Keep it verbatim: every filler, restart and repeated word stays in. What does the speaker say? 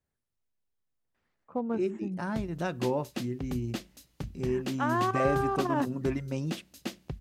Como Ele, assim? ah, ele dá golpe, ele, ele deve todo Ah! mundo, ele mente